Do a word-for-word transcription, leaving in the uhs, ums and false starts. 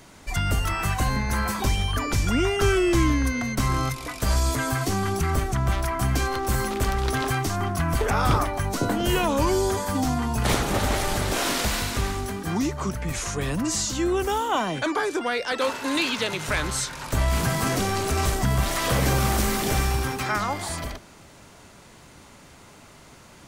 We could be friends, you and I. And by the way, I don't need any friends. Cows?